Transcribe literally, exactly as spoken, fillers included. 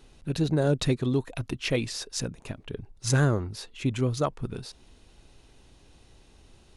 "Let us now take a look at the chase," said the captain. "Zounds, she draws up with us."